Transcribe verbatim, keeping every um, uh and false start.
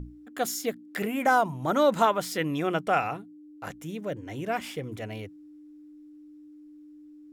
चालकस्य क्रीडामनोभावस्य न्यूनता अतीव नैराश्यं जनयति।